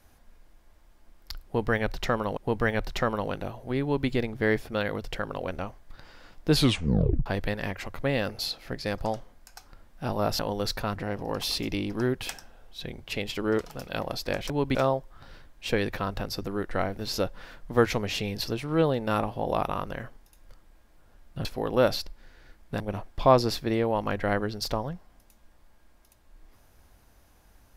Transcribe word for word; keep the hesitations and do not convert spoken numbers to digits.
We'll bring up the terminal. We'll bring up the terminal window. We will be getting very familiar with the terminal window. This is type in actual commands. For example, ls will list conn drive or cd root. So you can change the root, then ls dash will be l. Show you the contents of the root drive. This is a virtual machine, so there's really not a whole lot on there. That's for list. Then I'm going to pause this video while my driver is installing.